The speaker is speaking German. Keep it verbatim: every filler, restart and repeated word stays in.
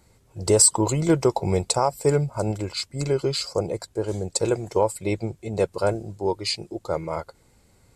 Der skurrile Dokumentarfilm handelt spielerisch von experimentellem Dorfleben in der brandenburgischen Uckermark.